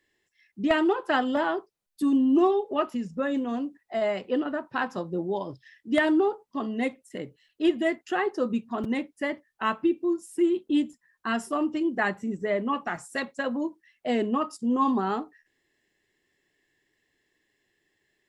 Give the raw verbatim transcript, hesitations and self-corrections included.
They are not allowed to know what is going on uh, in other parts of the world. They are not connected. If they try to be connected, our people see it as something that is uh, not acceptable and not normal.